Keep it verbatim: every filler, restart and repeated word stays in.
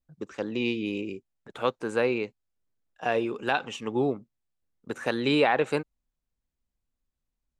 بتخليه بتحط زي. ايوه، لا مش نجوم. بتخليه، عارف انت.